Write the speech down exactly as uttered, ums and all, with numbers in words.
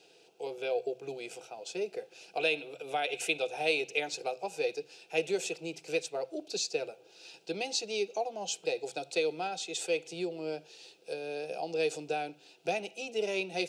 wel opbloeien van Gaal, zeker. Alleen waar ik vind dat hij het ernstig laat afweten, hij durft zich niet kwetsbaar op te stellen. De mensen die ik allemaal spreek, of nou Theo Maas is, Freek de Jonge, uh, André van Duin, bijna iedereen heeft